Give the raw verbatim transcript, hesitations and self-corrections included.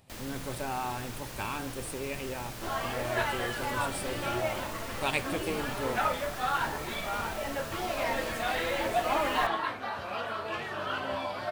una cosa importante, seria, eh, che non si sente da parecchio tempo.